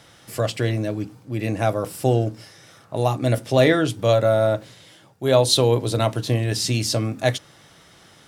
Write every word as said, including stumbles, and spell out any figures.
Frustrating that we, we didn't have our full allotment of players, but uh, we also, it was an opportunity to see some extra